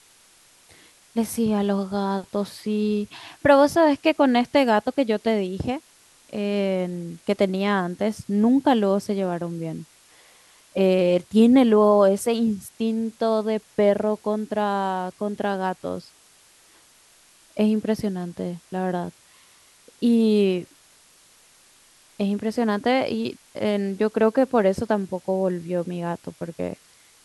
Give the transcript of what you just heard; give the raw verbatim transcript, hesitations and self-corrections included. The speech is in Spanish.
Le sí a los gatos, sí. Pero vos sabés que con este gato que yo te dije, en- que tenía antes, nunca luego se llevaron bien. Eh, tiene luego ese instinto de perro contra, contra gatos. Es impresionante, la verdad. Y es impresionante y en- yo creo que por eso tampoco volvió mi gato, porque